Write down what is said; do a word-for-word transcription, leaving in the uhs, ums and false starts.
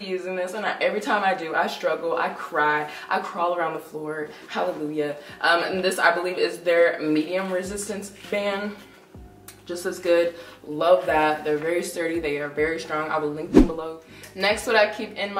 using this, and I, every time I do, I struggle, I cry, I crawl around the floor. Hallelujah. Um, and this, I believe, is their medium resistance band. Just as good. Love that. They're very sturdy. They are very strong. I will link them below. Next, what I keep in my